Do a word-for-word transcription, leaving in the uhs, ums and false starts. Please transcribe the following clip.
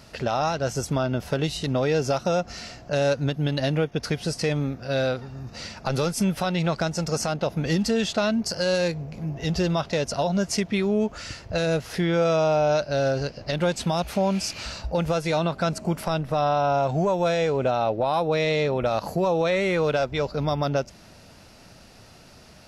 Klar, das ist mal eine völlig neue Sache äh, mit einem Android-Betriebssystem. Äh, ansonsten fand ich noch ganz interessant auf dem Intel-Stand. Äh, Intel macht ja jetzt auch eine C P U äh, für äh, Android-Smartphones. Und was ich auch noch ganz gut fand, war Huawei oder Huawei oder Huawei oder wie auch immer man das